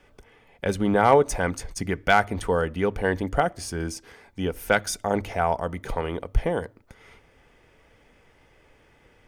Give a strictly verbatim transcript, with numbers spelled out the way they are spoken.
As we now attempt to get back into our ideal parenting practices, the effects on Cal are becoming apparent.